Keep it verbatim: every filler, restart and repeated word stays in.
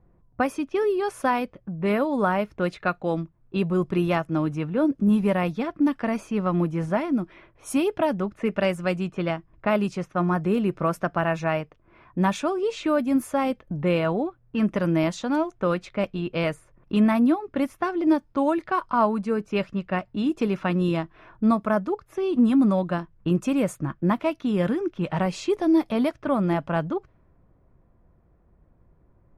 Посетил ее сайт деулайф точка ком и был приятно удивлен невероятно красивому дизайну всей продукции производителя. Количество моделей просто поражает. Нашел еще один сайт деу интернешнл точка ис, и на нем представлена только аудиотехника и телефония, но продукции немного. Интересно, на какие рынки рассчитана электронная продукция